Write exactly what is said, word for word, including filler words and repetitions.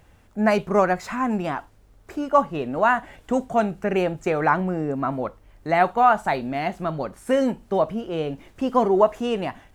ในโปรดักชันเนี่ยพี่ก็เห็นว่าทุกคนเตรียมเจลล้างมือมาหมดแล้วก็ใส่แมสมาหมดซึ่งตัวพี่เองพี่ก็รู้ว่าพี่เนี่ย